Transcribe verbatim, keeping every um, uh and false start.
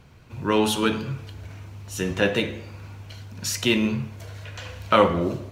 Rosewood Synthetic Skin 二胡。